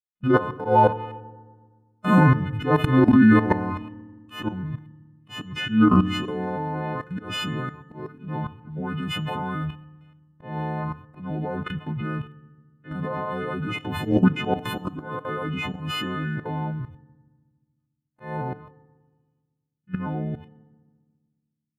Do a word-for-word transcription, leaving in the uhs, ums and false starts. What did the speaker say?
Yeah, uh, definitely, uh, some, some tears, uh, yesterday, but, you know, the boy did some crying. Uh, I know a lot of people did. And, uh, I, I guess before we talk about that, I, I just want to say, um, uh, you know,